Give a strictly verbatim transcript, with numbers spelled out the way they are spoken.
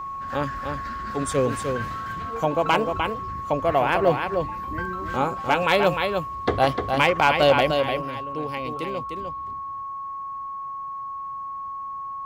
À, à, khung sườn sườn không có bánh, có bánh không có đầu áp luôn, áp luôn. Đó, bán máy luôn, máy luôn. Đây, đây máy ba T bảy mươi hai tu hai nghìn chín trăm linh luôn.